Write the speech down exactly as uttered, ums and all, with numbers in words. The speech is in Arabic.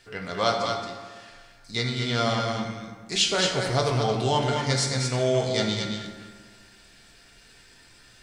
النباتي. يعني ايش رايكم في هذا الموضوع من حيث انه يعني